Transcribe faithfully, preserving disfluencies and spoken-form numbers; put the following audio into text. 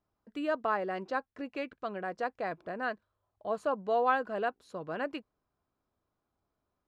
भारतीय बायलांच्या क्रिकेट पंगडाच्या कॅप्टनान असो बोवाळ घालप सोबना तिका.